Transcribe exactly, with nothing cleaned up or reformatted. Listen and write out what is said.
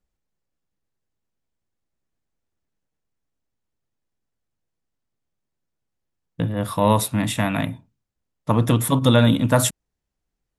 آه خلاص ماشي عينيا. طب انت بتفضل يعني انت عايز